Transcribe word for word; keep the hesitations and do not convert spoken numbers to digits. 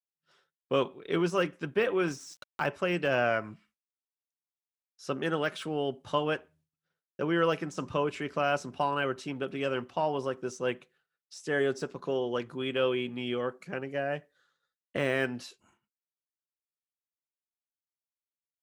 But it was like the bit was I played um, some intellectual poet that we were like in some poetry class, and Paul and I were teamed up together, and Paul was like this like stereotypical like Guido-y New York kind of guy, and